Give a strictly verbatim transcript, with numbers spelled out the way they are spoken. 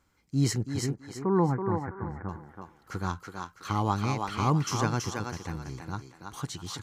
이승필은 솔로 활동을 하면서 그가 가왕의 다음 주자가 될 것 같다는 얘기가 퍼지기 시작합니다.